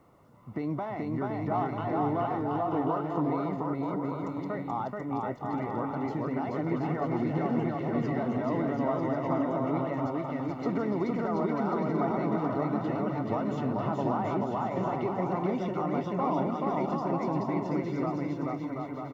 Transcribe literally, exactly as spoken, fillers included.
Bing bang, bing you're bang, done. I love, I love it. Work for me, for me, for me. It's very odd for me to do work on Tuesday night. I'm usually here on the weekend. As you guys know, we run a lot of work on the weekends. So during the week, during the week, I do my thing. I go to the gym, have lunch, and have a life. And I get information on my phone. I just send some things to you.